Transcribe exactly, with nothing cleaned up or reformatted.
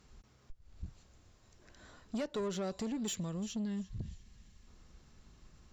я тоже а ты любишь мороженое